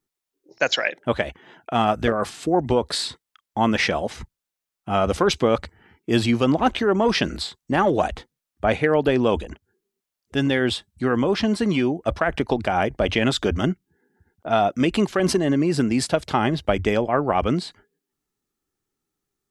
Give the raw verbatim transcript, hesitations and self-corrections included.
That's right. Okay. Uh, there are four books on the shelf. Uh, the first book is You've Unlocked Your Emotions. Now What? By Harold A. Logan. Then there's Your Emotions and You, A Practical Guide by Janice Goodman. Uh, Making Friends and Enemies in These Tough Times by Dale R. Robbins.